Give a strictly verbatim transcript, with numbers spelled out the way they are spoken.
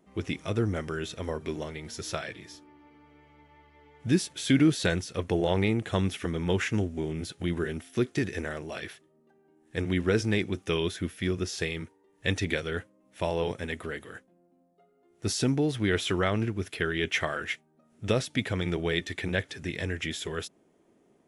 with the other members of our belonging societies. This pseudo-sense of belonging comes from emotional wounds we were inflicted in our life, and we resonate with those who feel the same and together follow an egregore. The symbols we are surrounded with carry a charge, thus becoming the way to connect to the energy source